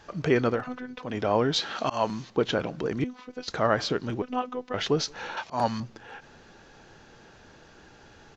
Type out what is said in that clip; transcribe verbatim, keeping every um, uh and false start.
pay another one hundred twenty dollars, um, which I don't blame you for this car. I certainly would not go brushless. Um,